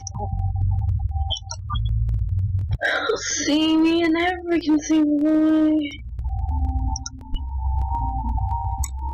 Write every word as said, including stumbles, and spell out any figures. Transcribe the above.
See me in every conceivable way.